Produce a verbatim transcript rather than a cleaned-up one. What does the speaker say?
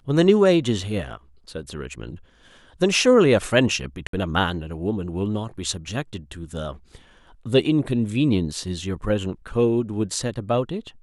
"When the new age is here," said Sir Richmond, "then surely a friendship between a man and a woman will not be subjected to the the inconveniences your present code would set about it?"